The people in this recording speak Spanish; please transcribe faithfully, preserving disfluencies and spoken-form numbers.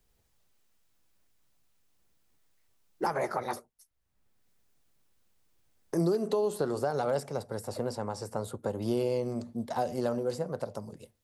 No, hombre, con las... No en todos se los dan. La verdad es que las prestaciones además están súper bien. Ah, y la universidad me trata muy bien.